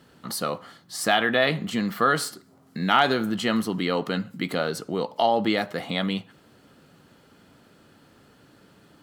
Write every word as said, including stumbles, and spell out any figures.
So Saturday, June first, neither of the gyms will be open because we'll all be at the Hammy.